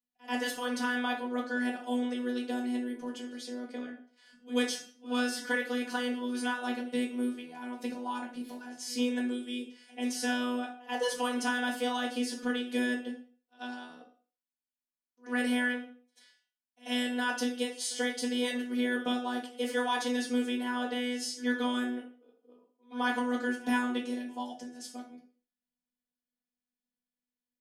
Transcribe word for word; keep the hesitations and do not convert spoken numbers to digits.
At this point in time, Michael Rooker had only really done Henry Portrait of a Serial Killer, which was critically acclaimed, but was not like a big movie. I don't think a lot of people had seen the movie. And so at this point in time, I feel like he's a pretty good uh, red herring. And not to get straight to the end here, but like if you're watching this movie nowadays, you're going, Michael Rooker's bound to get involved in this fucking